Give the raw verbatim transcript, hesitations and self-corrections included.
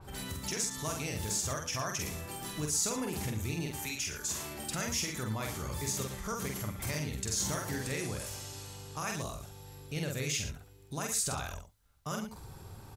Just plug in to start charging. With so many convenient features, Timeshaker Micro is the perfect companion to start your day with. I love innovation, lifestyle, un-